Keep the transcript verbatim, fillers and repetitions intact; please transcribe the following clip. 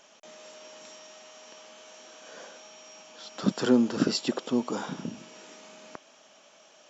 сто трендов из тик тока